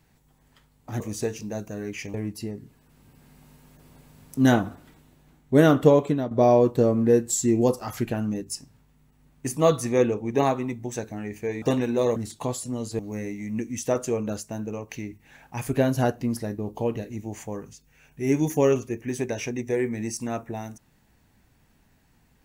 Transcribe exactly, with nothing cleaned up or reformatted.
and research in that direction very early. Now, when I'm talking about, um, let's see, what African medicine, it's not developed. We don't have any books I can refer. We've done a lot of, it's costing us where you know, you start to understand that, okay, Africans had things like they'll call their evil forest. The evil forest was the place where there's actually very medicinal plants.